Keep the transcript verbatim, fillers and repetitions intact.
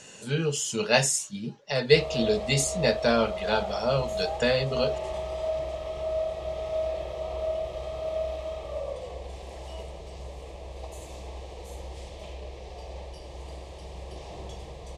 Gravure sur acier avec le dessinateur-graveur de timbres.